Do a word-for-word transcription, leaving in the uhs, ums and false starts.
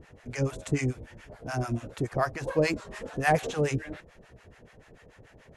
goes to um, to carcass weight. It actually